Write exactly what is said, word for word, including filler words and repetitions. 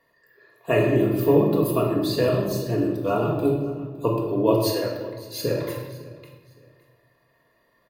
Hy hie in foto fan himsels en it wapen op WhatsApp set.